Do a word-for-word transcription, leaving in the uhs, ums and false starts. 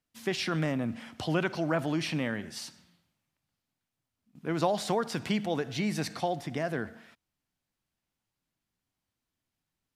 fishermen and political revolutionaries. There was all sorts of people that Jesus called together.